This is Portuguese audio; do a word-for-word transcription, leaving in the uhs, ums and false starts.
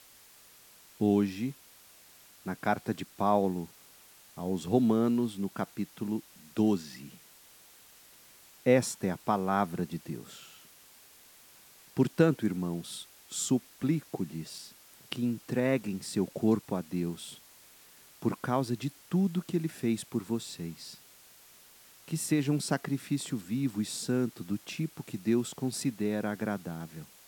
Hoje, na carta de Paulo aos Romanos, no capítulo doze. Esta é a palavra de Deus. Portanto, irmãos, suplico-lhes que entreguem seu corpo a Deus, por causa de tudo que Ele fez por vocês. Que seja um sacrifício vivo e santo do tipo que Deus considera agradável.